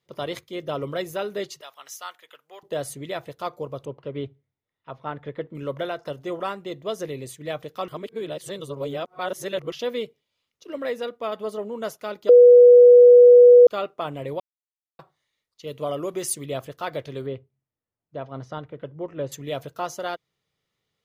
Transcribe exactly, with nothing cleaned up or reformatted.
په تاریخ کې دا لومړی ځل دی چې د افغانستان کرکټ بورډ د سویلي افریقا کوربه‌توب کوي. افغان کرکټ ملي لوبډله تر دې وړاندې دوه ځلې له سویلي افریقا هم ولایتونو نظریه پر ځل برشوي چې لومړی ځل په دوه زره نولس کال کې کال په نړیوال چې دواړه لوبې سویلي افریقا ګټلې وې. د افغانستان کرکټ بورډ له سویلي افریقا سره